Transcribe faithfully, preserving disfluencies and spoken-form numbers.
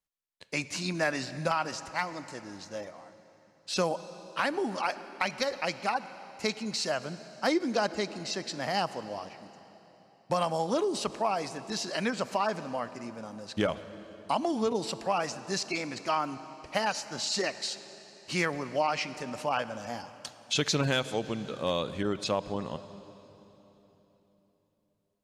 a team that is not as talented as they are. So I move, I, I, get, I got taking seven. I even got taking six and a half on Washington. But I'm a little surprised that this is, and there's a five in the market even on this game. Yeah. I'm a little surprised that this game has gone past the six here with Washington, the five and a half. Six and a half opened uh, here at South Point on